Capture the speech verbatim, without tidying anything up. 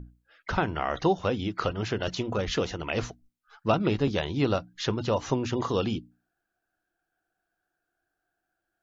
看哪儿都怀疑可能是那精怪设下的埋伏，完美的演绎了什么叫风声鹤唳。